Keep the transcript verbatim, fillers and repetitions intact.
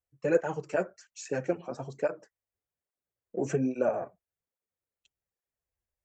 التلاتة هاخد كات سياكم، خلاص هاخد كات. وفي ال